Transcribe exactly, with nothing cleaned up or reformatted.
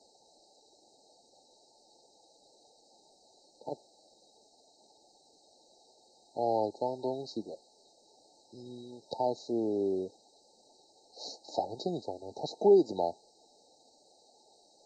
它哦，装东西的，嗯，它是房间里装东西，它是柜子吗？